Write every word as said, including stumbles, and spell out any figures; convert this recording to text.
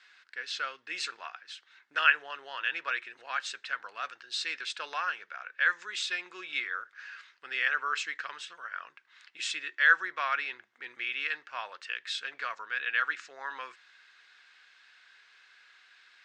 Okay, so these are lies. nine one one, anybody can watch September eleventh and see they're still lying about it. Every single year when the anniversary comes around, you see that everybody in, in media and politics and government and every form of